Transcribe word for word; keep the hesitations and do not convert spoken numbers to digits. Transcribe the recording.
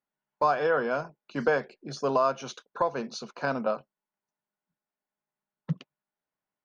By area, Quebec is the largest province of Canada.